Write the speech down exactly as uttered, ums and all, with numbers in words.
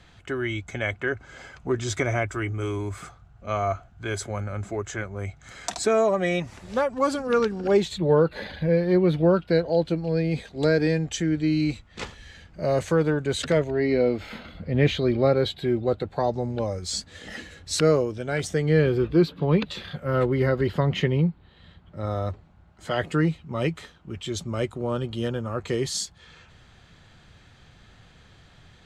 connector. We're just gonna have to remove uh, this one, unfortunately. So I mean, that wasn't really wasted work. It was work that ultimately led into the uh, further discovery of, initially led us to what the problem was. So the nice thing is, at this point, uh, we have a functioning uh, factory mic, which is mic one again in our case.